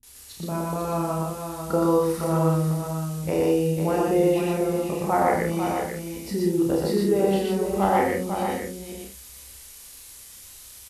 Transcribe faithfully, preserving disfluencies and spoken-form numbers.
mom go from a one bedroom apartment to a two bedroom apartment.